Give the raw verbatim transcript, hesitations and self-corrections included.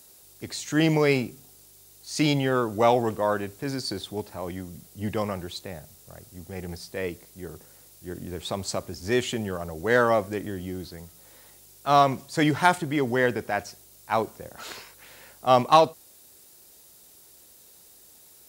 extremely senior, well-regarded physicists will tell you, you don't understand, right? You've made a mistake. You're, you're, there's some supposition you're unaware of that you're using. Um, so you have to be aware that that's out there. um, I'll